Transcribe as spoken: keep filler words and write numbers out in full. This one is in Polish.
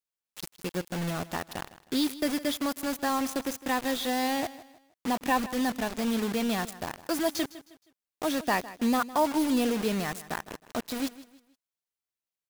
wszystkiego, co mnie otacza. I wtedy też mocno zdałam sobie sprawę, że naprawdę, naprawdę nie lubię miasta. To znaczy, może tak, na ogół nie lubię miasta. Oczywiście